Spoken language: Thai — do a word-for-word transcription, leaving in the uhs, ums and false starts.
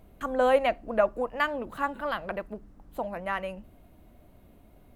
ทำเลยเนี่ยเดี๋ยวกูนั่งอยู่ข้างข้างหลังกันเดี๋ยวกูส่งสัญญาณเอง